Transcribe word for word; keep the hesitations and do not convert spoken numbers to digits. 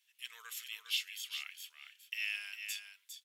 in order for the industry to thrive. And